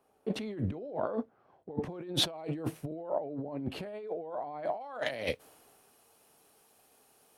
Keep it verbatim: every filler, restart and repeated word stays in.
to your door or put inside your four oh one k or I R A.